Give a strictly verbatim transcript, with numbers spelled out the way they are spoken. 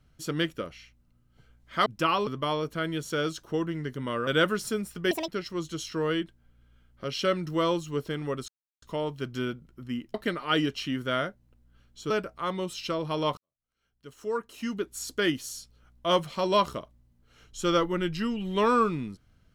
Beis Hamikdash. How Dal the Baal HaTanya says, quoting the Gemara, that ever since the Beis Hamikdash was destroyed, Hashem dwells within what is called the the. How can I achieve that? So said Amos Shel Halacha, the four cubit space of halacha, so that when a Jew learns